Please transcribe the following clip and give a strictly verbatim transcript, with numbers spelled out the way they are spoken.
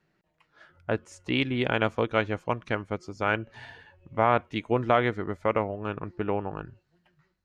Als Deli ein erfolgreicher Frontkämpfer zu sein, war die Grundlage für Beförderungen und Belohnungen.